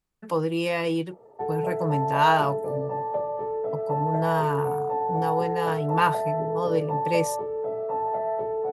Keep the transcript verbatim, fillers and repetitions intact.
podría ir pues recomendada o con, o con una, una buena imagen, ¿no? de la empresa.